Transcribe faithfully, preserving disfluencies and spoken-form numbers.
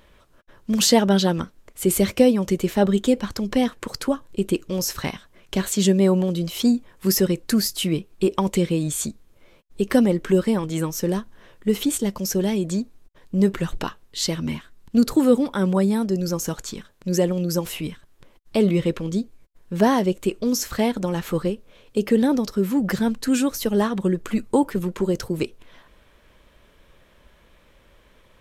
Mon cher Benjamin, ces cercueils ont été fabriqués par ton père pour toi et tes onze frères, car si je mets au monde une fille, vous serez tous tués et enterrés ici. » Et comme elle pleurait en disant cela, le fils la consola et dit « Ne pleure pas, chère mère. Nous trouverons un moyen de nous en sortir. Nous allons nous enfuir. » Elle lui répondit « Va avec tes onze frères dans la forêt, et que l'un d'entre vous grimpe toujours sur l'arbre le plus haut que vous pourrez trouver.